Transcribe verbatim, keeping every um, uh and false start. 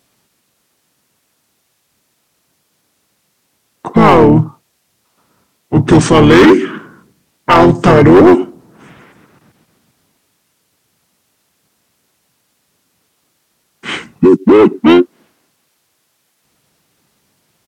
Qual? O que eu falei? Ao tarô?